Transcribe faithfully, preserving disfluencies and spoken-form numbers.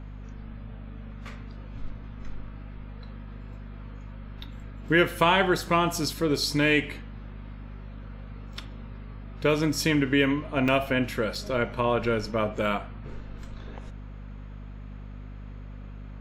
We have five responses for the snake. Doesn't seem to be enough interest. I apologize about that.